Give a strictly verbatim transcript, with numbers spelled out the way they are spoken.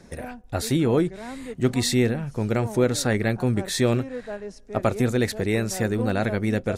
Así, hoy, yo quisiera, con gran fuerza y gran convicción, a partir de la experiencia de una larga vida personal,